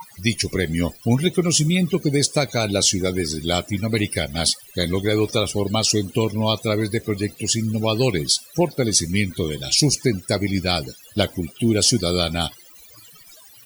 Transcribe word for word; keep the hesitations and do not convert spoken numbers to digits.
Dicho premio, un reconocimiento que destaca a las ciudades latinoamericanas que han logrado transformar su entorno a través de proyectos innovadores, fortalecimiento de la sustentabilidad, la cultura ciudadana